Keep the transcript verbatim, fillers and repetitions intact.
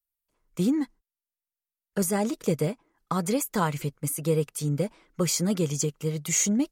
Değil mi? Özellikle de adres tarif etmesi gerektiğinde başına gelecekleri düşünmek